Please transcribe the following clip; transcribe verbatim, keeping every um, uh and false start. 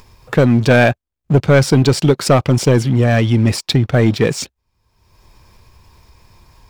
and uh, the person just looks up and says, yeah, you missed two pages.